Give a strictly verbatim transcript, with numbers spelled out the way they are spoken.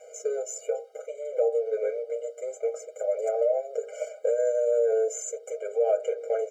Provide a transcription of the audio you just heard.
surpris lors de ma mobilité, donc c'était en Irlande, euh, c'était de voir à quel point